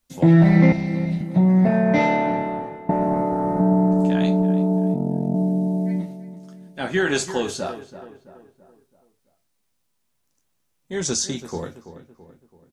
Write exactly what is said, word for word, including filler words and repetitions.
Okay. Now here it is close up. Here's a C chord.